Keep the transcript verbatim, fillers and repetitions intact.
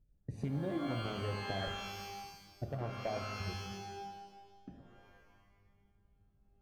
しんどいもんな、絶対。頭使うし。